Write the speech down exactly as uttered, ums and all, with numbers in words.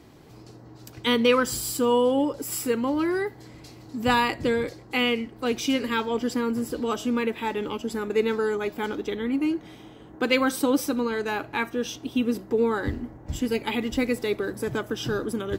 And they were so similar that they're, and like she didn't have ultrasounds and stuff. Well, she might have had an ultrasound, but they never like found out the gender or anything. But they were so similar that after she, he was born, she was like, I had to check his diaper because I thought for sure it was another